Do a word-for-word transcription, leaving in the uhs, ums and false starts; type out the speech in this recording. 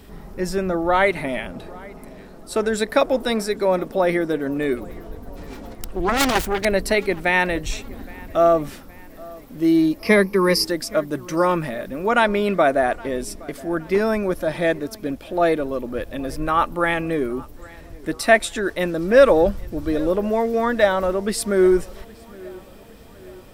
is in the right hand. So there's a couple things that go into play here that are new. One is we're going to take advantage of the characteristics of the drum head. And what I mean by that is if we're dealing with a head that's been played a little bit and is not brand new, the texture in the middle will be a little more worn down, it'll be smooth.